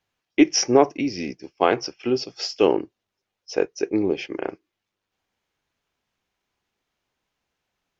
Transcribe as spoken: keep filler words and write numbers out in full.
"It's not easy to find the philosopher's stone," said the Englishman.